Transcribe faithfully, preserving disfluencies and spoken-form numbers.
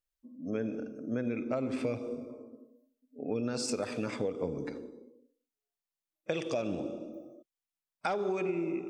من من الألفا ونسرح نحو الأوميجا. القانون: أول